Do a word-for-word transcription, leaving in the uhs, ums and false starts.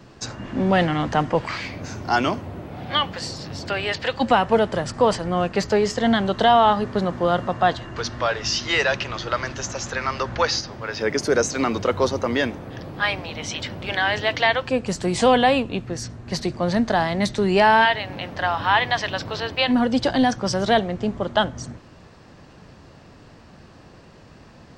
Bueno, no, tampoco. ¿Ah, no? No, pues estoy despreocupada por otras cosas. No ve que estoy estrenando trabajo y pues no puedo dar papaya. Pues pareciera que no solamente está estrenando puesto, pareciera que estuviera estrenando otra cosa también. Ay, mire, Ciro, de una vez le aclaro que, que estoy sola y, y pues que estoy concentrada en estudiar, en, en trabajar, en hacer las cosas bien, mejor dicho, en las cosas realmente importantes.